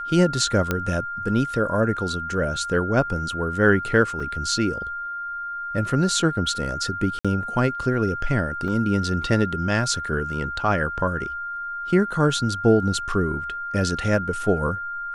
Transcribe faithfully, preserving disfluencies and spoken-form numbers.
He had discovered that beneath their articles of dress their weapons were very carefully concealed, and from this circumstance it became quite clearly apparent the Indians intended to massacre the entire party. Here Carson's boldness proved, as it had before,